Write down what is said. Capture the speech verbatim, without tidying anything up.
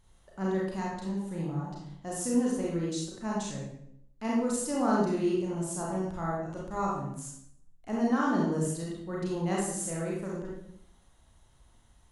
under Captain Fremont as soon as they reached the country, and were still on duty in the southern part of the province, and the non-enlisted were deemed necessary for the